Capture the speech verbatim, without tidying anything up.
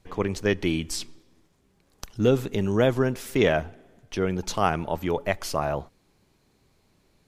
according to their deeds. Live in reverent fear during the time of your exile.